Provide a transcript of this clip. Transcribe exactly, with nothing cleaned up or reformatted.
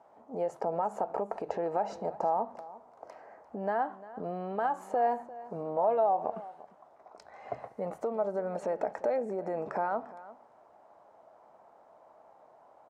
jest to masa próbki, czyli właśnie to, na masę molową. Więc tu może zrobimy sobie tak, to jest jedynka,